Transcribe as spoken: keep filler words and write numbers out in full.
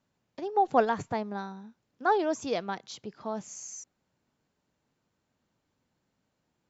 I think more for last time lah. Now you don't see that much because